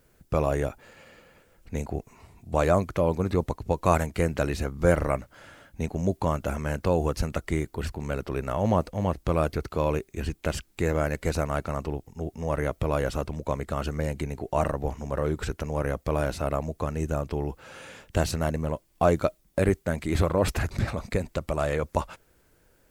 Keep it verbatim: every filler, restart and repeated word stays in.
pelaajia niin kuin vajaan, tai onko nyt jopa kahden kentällisen verran niin kuin mukaan tähän meidän touhuun. Sen takia, kun, sit, kun meille tuli nämä omat, omat pelaajat, jotka oli, ja sitten tässä kevään ja kesän aikana on tullut nu, nuoria pelaajia saatu mukaan, mikä on se meidänkin niin kuin arvo numero yksi, että nuoria pelaajia saadaan mukaan. Niitä on tullut tässä näin, niin meillä on aika erittäinkin iso roster, että meillä on kenttäpelaajia jopa